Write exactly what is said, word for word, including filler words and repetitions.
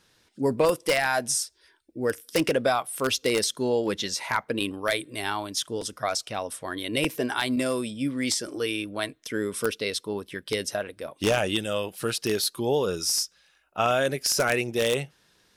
we're both dads. We're thinking about first day of school, which is happening right now in schools across California. Nathan, I know you recently went through first day of school with your kids. How did it go? Yeah, you know, first day of school is uh, an exciting day.